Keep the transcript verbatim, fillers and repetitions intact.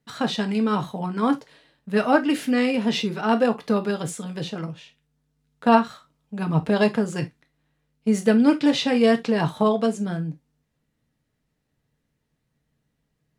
השנים האחרונות ועוד לפני השבעה באוקטובר עשרים ושלוש. כך גם הפרק הזה. הזדמנות לשייט לאחור בזמן.